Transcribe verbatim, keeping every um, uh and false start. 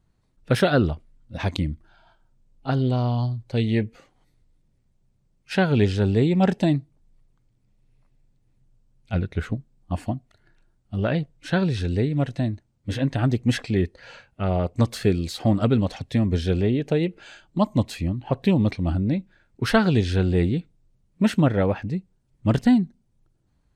فشو قال لها الحكيم؟ قال لها طيب شغلي الجلية مرتين. قالت له شو؟ عفوا. قال لها ايه شغلي الجلية مرتين، مش انت عندك مشكلة آه تنطفي الصحون قبل ما تحطيهم بالجلية؟ طيب ما تنطفيهم، حطيهم مثل ما هني وشغلي الجلية مش مرة واحدة مرتين.